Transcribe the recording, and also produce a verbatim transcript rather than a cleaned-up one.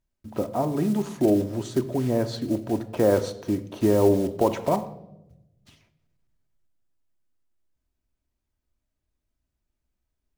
Além do Flow, você conhece o podcast que é o Podpah?